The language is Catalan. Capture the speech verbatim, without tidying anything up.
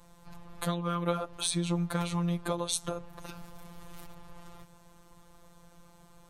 Cal veure si és un cas únic a l'estat.